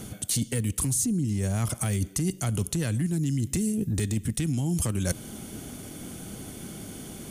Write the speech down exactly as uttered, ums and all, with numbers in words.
qui est de trente-six milliards, a été adopté à l'unanimité des députés membres de la